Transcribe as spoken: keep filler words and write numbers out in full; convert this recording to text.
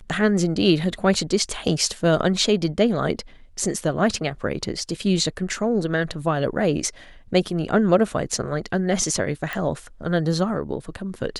The hands indeed had quite a distaste for unshaded daylight, since the lighting apparatus diffused a controlled amount of violet rays, making the unmodified sunlight unnecessary for health and undesirable for comfort.